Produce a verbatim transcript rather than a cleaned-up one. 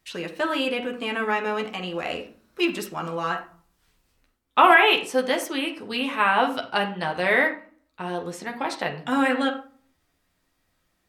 actually affiliated with NaNoWriMo in any way. We've just won a lot. All right, so this week we have another uh, listener question. Oh, I love